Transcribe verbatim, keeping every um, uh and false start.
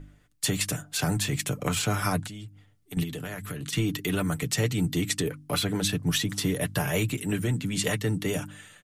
tekster, sangtekster, og så har de en litterær kvalitet, eller man kan tage dine digte, og så kan man sætte musik til, at der ikke nødvendigvis er den der